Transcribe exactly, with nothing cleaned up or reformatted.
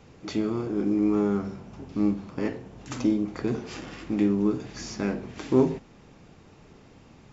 tujuh lima empat tiga dua satu